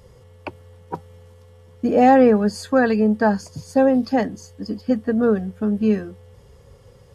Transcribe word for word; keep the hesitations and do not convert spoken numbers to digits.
The area was swirling in dust so intense that it hid the Moon from view.